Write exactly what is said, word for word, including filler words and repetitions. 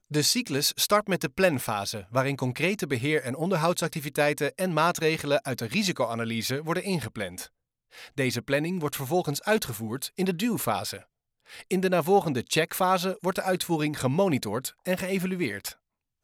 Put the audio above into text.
De cyclus start met de planfase, waarin concrete beheer- en onderhoudsactiviteiten en maatregelen uit de risicoanalyse worden ingepland. Deze planning wordt vervolgens uitgevoerd in de duwfase. In de navolgende checkfase wordt de uitvoering gemonitord en geëvalueerd.